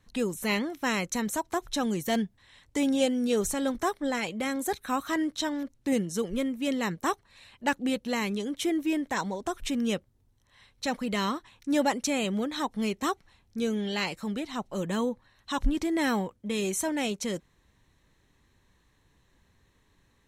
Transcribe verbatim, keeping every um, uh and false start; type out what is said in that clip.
kiểu dáng và chăm sóc tóc cho người dân. Tuy nhiên, nhiều salon tóc lại đang rất khó khăn trong tuyển dụng nhân viên làm tóc, đặc biệt là những chuyên viên tạo mẫu tóc chuyên nghiệp. Trong khi đó, nhiều bạn trẻ muốn học nghề tóc nhưng lại không biết học ở đâu, học như thế nào để sau này trở